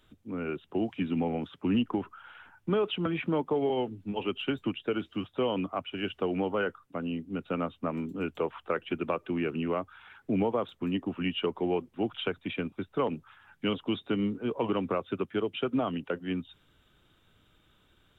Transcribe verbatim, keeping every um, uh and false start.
spółki z umową wspólników. My otrzymaliśmy około może trzysta czterysta stron, a przecież ta umowa, jak pani mecenas nam to w trakcie debaty ujawniła, umowa wspólników liczy około dwa do trzech tysięcy stron. W związku z tym ogrom pracy dopiero przed nami, tak więc